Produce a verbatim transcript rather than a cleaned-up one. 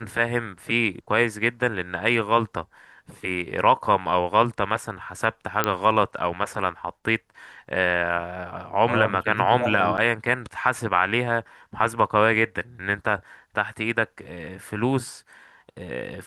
فاهم فيه كويس جدا، لان اي غلطة في رقم، او غلطة مثلا حسبت حاجة غلط، او مثلا حطيت آه، عملة اه مكان بتديك عملة، او ايا كان بتحاسب عليها محاسبة قوية جدا، ان انت تحت ايدك آه، فلوس، آه،